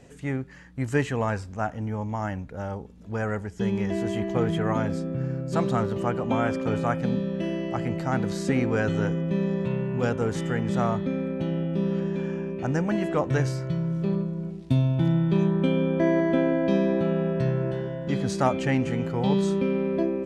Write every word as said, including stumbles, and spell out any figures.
If you, you visualise that in your mind, uh, where everything is, as you close your eyes, sometimes if I got my eyes closed, I can, I can kind of see where, the, where those strings are. And then when you've got this, you can start changing chords.